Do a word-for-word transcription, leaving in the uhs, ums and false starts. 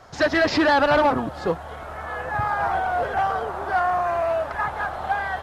Se ci riuscirei per la Roma Abruzzo.